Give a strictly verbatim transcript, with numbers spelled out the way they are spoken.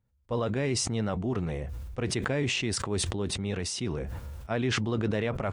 полагаясь не на бурные, протекающие сквозь плоть мира силы, а лишь благодаря